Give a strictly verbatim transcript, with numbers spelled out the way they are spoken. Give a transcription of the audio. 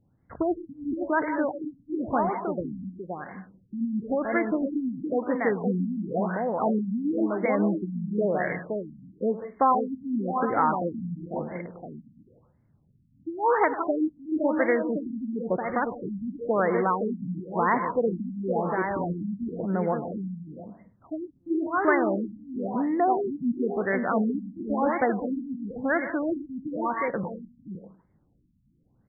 Twist structural sequence design. Interpretation focuses more on use than words. It's following what the author intended. People have some interpreters who will trust the story lies in the last bit of dialogue in the world. Explain, no interpreters are moved by characteristics of